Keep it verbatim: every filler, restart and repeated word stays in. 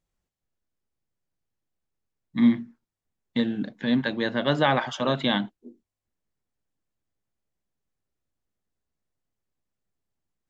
امم ال... فهمتك، بيتغذى على حشرات يعني.